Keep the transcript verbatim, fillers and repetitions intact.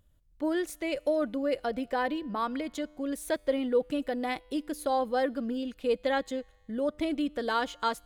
पुलस ते होर दुए अधिकारी मामले च कुल सत्तरें लोकें कन्नै इक सौ वर्ग मील खेतरा च लोथें दी तलाश आस्तै